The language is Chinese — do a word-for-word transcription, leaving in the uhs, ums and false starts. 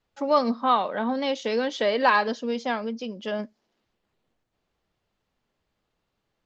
是问号，然后那谁跟谁拉的，是不是现在有个竞争？